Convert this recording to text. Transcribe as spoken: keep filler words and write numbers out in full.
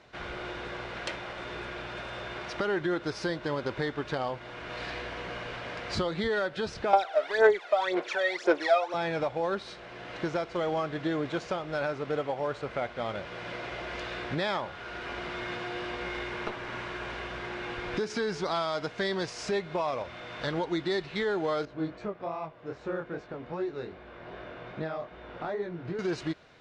It's better to do it with the sink than with a paper towel. So here I've just got a very fine trace of the outline of the horse, because that's what I wanted to do with just something that has a bit of a horse effect on it. Now, this is uh, the famous Sig bottle, and what we did here was we took off the surface completely. Now, I didn't do this because